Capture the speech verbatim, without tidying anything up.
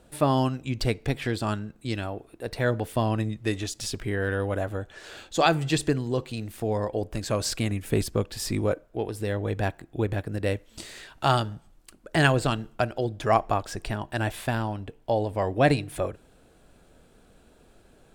phone, you take pictures on, you know, a terrible phone and they just disappeared or whatever. So I've just been looking for old things. So I was scanning Facebook to see what, what was there way back, way back in the day. Um, and I was on an old Dropbox account and I found all of our wedding photos.